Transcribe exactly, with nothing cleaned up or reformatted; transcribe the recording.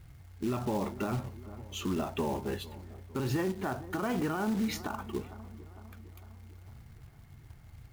La porta, sul lato ovest, presenta tre grandi statue.